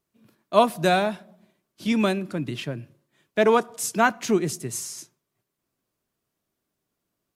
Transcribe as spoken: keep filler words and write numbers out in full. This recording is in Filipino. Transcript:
of the human condition. Pero what's not true is this.